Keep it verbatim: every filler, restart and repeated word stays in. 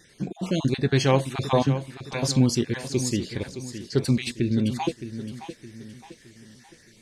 Im aufwendigen Beschaffungsverfahren, das muss ich öfters sichern, so zum Beispiel meine